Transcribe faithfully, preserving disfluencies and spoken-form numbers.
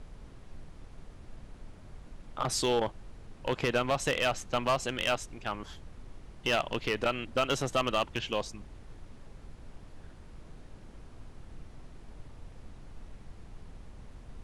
Ach so. Okay, dann war es der erste, dann war es im ersten Kampf. Ja, okay, dann, dann ist das damit abgeschlossen.